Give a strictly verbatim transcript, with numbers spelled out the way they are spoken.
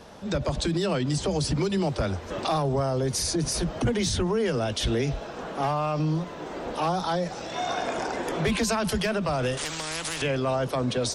d'appartenir à une histoire aussi monumentale? Oh well, it's it's pretty surreal actually. Um, I, I because I forget about it in my everyday life. I'm just